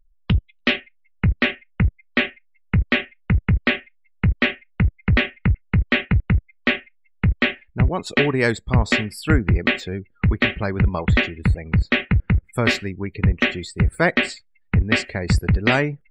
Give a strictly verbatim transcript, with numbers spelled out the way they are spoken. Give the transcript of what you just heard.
Now once audio is passing through the I M P two, we can play with a multitude of things. Firstly, we can introduce the effects, in this case the delay,